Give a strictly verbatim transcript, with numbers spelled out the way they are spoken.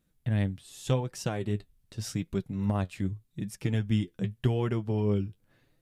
And I am so excited to sleep with Machu. It's gonna be adorable.